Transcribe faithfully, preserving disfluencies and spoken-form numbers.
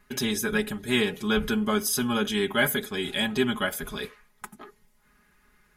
communities that they compared lived in both similar geographically and demographically.